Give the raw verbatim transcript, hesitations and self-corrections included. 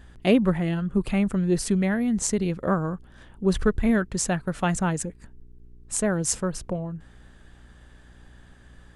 Abraham, who came from the Sumerian city of Ur, was prepared to sacrifice Isaac, Sarah's firstborn.